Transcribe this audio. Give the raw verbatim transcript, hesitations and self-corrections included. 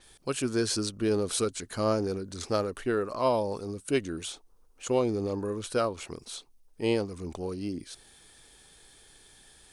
Much of this has been of such a kind that it does not appear at all in the figures showing the number of establishments and of employees.